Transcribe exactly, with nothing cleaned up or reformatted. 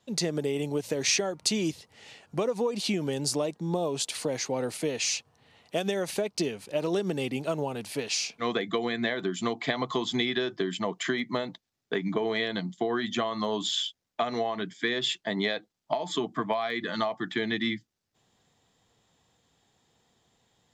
intimidating with their sharp teeth, but avoid humans like most freshwater fish. And they're effective at eliminating unwanted fish. You know, they go in there, there's no chemicals needed, there's no treatment. They can go in and forage on those unwanted fish and yet also provide an opportunity